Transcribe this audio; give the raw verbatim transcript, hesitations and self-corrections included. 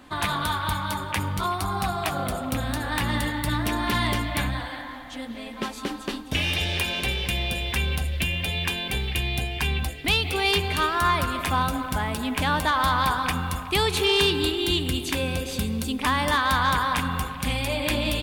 白云飘荡，丢去一切，心境开朗。